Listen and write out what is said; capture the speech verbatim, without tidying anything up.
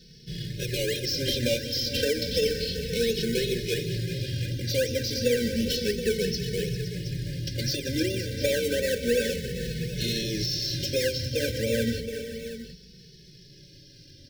is twelve kilogram